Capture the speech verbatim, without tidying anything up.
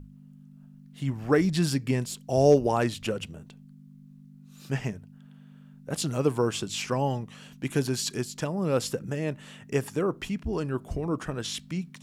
He rages against all wise judgment. Man, that's another verse that's strong because it's it's telling us that, man, if there are people in your corner trying to speak